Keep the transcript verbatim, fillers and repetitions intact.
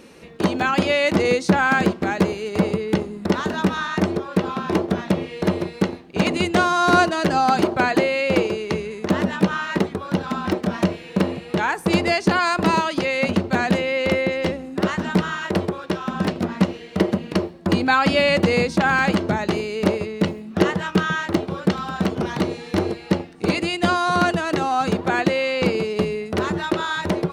Il mariait déjà, il parlait. Il dit non, non, non, il parlait. Car si déjà marié, il parlait. Il mariait déjà, il parlait. Il dit non, non, non, il parlait.